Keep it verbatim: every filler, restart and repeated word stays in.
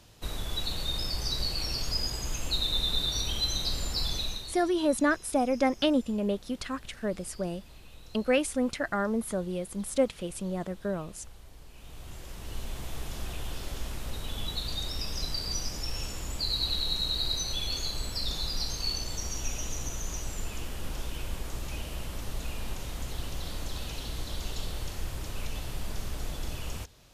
Sylvie has not said or done anything to make you talk to her this way, and Grace linked her arm in Sylvia's and stood facing the other girls.